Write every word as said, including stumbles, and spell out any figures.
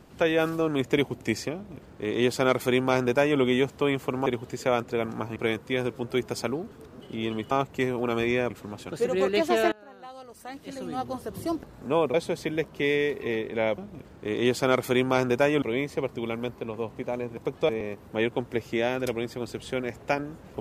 Detallando el Ministerio de Justicia. Eh, ellos se van a referir más en detalle. Lo que yo estoy informando, el Ministerio de Justicia va a entregar más preventivas desde el punto de vista de salud y el Ministerio que es una medida de información. ¿Pero por qué se hace el traslado a Los Ángeles y no a Concepción? No, eso decirles que eh, la, eh, ellos se van a referir más en detalle. La provincia, particularmente los dos hospitales, respecto a eh, mayor complejidad de la provincia de Concepción, están